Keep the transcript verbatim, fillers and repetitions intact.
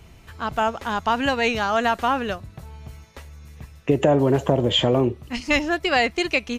a, pa a Pablo Veiga. Hola, Pablo. ¿Qué tal? Buenas tardes, Shalom. Eso te iba a decir, que